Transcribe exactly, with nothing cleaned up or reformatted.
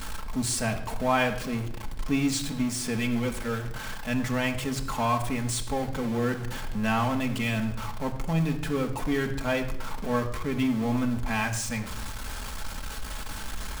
who sat quietly, pleased to be sitting with her, and drank his coffee and spoke a word now and again, or pointed to a queer type or a pretty woman passing.